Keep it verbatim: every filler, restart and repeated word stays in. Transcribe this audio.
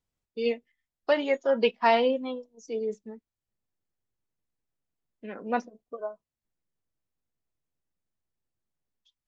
ये पर ये तो दिखाया ही नहीं सीरीज में। मतलब पूरा।